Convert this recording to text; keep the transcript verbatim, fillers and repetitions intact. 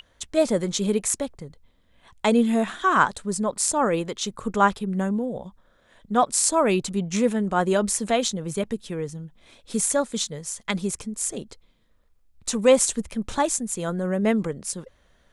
better than she had expected, and in her heart was not sorry that she could like him no more, not sorry to be driven by the observation of his epicurism, his selfishness, and his conceit, to rest with complacency on the remembrance of